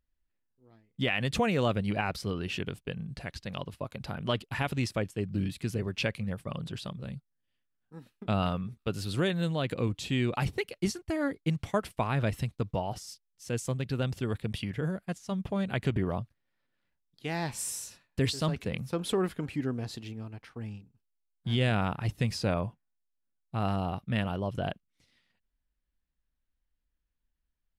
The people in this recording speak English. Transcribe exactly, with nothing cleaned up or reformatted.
Right. Yeah, and in twenty eleven, you absolutely should have been texting all the fucking time. Like, half of these fights they'd lose because they were checking their phones or something. um, but this was written in, like, oh two. I think, isn't there, in part five, I think the boss says something to them through a computer at some point? I could be wrong. Yes. There's, There's something. Like some sort of computer messaging on a train. Yeah, I think so. Uh, man, I love that.